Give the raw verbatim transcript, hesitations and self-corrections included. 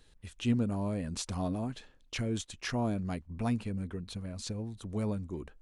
If Jim and I and Starlight chose to try and make blank immigrants of ourselves, well and good.